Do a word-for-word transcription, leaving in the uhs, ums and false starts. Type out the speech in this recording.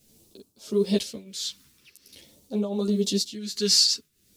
through headphones. And normally we just use this